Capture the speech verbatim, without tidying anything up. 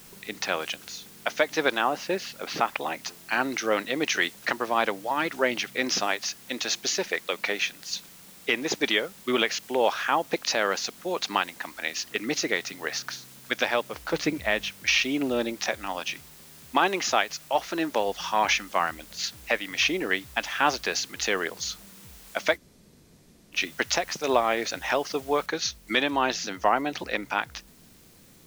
intelligence. Effective analysis of satellite and drone imagery can provide a wide range of insights into specific locations. In this video, we will explore how Picterra supports mining companies in mitigating risks with the help of cutting-edge machine learning technology. Mining sites often involve harsh environments, heavy machinery, and hazardous materials. Effective technology protects the lives and health of workers, minimizes environmental impact,